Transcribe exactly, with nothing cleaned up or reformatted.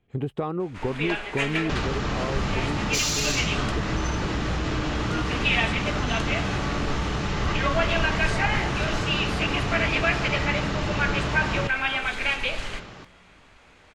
ہندوستانُک گۄڈنیُک قومی